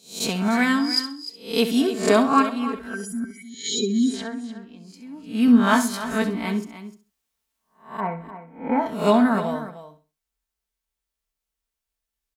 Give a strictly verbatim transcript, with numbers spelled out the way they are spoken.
shame around, if you don't want to be the person shame turns you into, you must put an end to it. Get vulnerable.